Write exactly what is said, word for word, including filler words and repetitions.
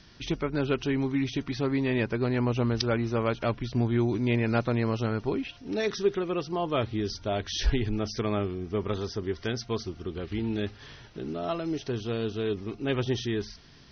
pewne rzeczy i mówiliście PiS-owi, nie, nie, tego nie możemy zrealizować, a PiS mówił, nie, nie, na to nie możemy pójść? No jak zwykle w rozmowach jest tak, że jedna strona wyobraża sobie w ten sposób, druga w inny, no ale myślę, że, że najważniejsze jest